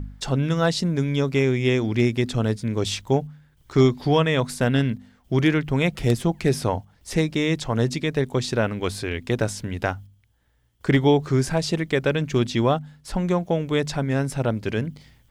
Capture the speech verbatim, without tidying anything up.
전능하신 능력에 의해 우리에게 전해진 것이고 그 구원의 역사는 우리를 통해 계속해서 세계에 전해지게 될 것이라는 것을 깨닫습니다. 그리고 그 사실을 깨달은 조지와 성경 공부에 참여한 사람들은